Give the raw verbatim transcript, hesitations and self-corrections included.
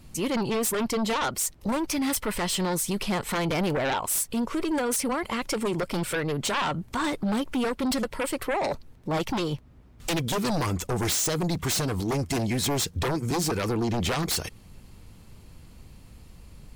You didn't use LinkedIn Jobs. LinkedIn has professionals you can't find anywhere else, including those who aren't actively looking for a new job, but might be open to the perfect role, like me. In a given month, over seventy percent of LinkedIn users don't visit other leading job sites.